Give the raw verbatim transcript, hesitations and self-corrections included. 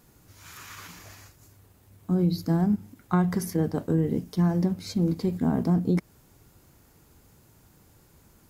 O yüzden arka sırada örerek geldim. Şimdi tekrardan ilk